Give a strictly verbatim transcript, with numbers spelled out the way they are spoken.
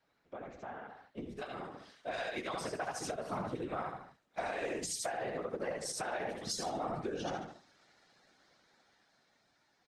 Pas lactane, évidemment. Euh, et donc, cette partie-là, tranquillement, euh, disparaît, va peut-être disparaître si on manque de gens.